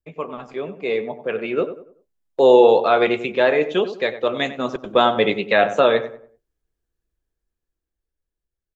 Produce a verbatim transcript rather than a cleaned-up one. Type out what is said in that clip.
información que hemos perdido o a verificar hechos que actualmente no se puedan verificar, ¿sabes?